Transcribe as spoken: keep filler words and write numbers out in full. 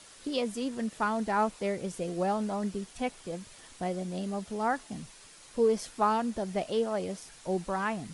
He has even found out there is a well-known detective by the name of Larkin, who is fond of the alias O'Brien.